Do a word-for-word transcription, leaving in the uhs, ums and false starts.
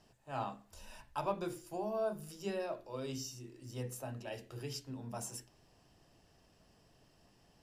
Ja, aber bevor wir euch jetzt dann gleich berichten, um was es